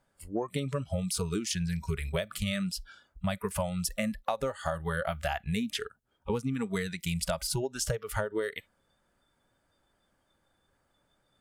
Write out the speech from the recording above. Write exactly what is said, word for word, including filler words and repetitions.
working from home solutions, including webcams, microphones, and other hardware of that nature. I wasn't even aware that GameStop sold this type of hardware.